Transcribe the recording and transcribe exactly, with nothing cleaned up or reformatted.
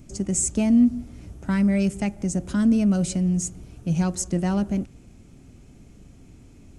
To the skin, primary effect is upon the emotions. It helps develop an